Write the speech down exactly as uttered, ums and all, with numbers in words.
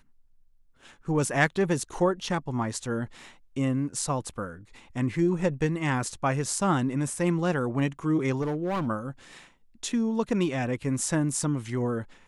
who was active as court chapelmeister in Salzburg, and who had been asked by his son in the same letter when it grew a little warmer to look in the attic and send some of your